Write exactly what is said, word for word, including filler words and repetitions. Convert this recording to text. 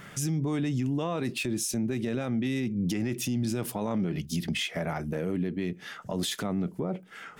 Bizim böyle yıllar içerisinde gelen bir genetiğimize falan böyle girmiş herhalde. Öyle bir alışkanlık var.